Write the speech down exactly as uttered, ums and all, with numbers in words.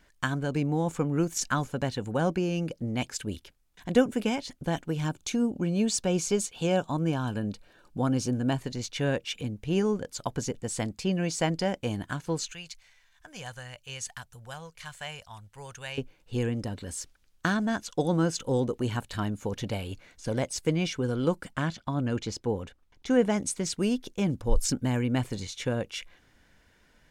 And there'll be more from Ruth's Alphabet of Wellbeing next week. And don't forget that we have two Renew spaces here on the island. One is in the Methodist Church in Peel, that's opposite the Centenary Centre in Athol Street, and the other is at the Well Cafe on Broadway here in Douglas. And that's almost all that we have time for today, so let's finish with a look at our notice board. Two events this week in Port St Mary Methodist Church.